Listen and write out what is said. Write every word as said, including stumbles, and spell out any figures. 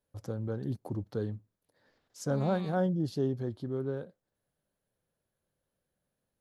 Ben ilk gruptayım. Sen hangi, Hmm. hangi şeyi peki böyle